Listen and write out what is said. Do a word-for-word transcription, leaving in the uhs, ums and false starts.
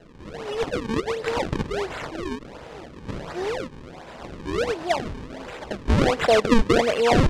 Okay, keep doing it, you want?